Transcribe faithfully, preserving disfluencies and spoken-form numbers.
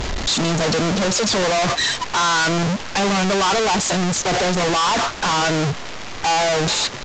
which means I didn't place a total. Um, I learned a lot of lessons, but there's a lot um, of